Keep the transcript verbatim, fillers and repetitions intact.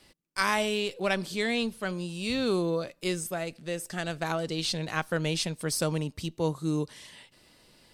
I, what I'm hearing from you is like this kind of validation and affirmation for so many people who